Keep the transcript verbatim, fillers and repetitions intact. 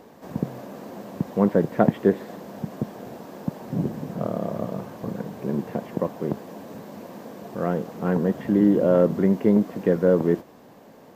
once I touch this, uh, let me touch properly. Right, I'm actually uh, blinking together with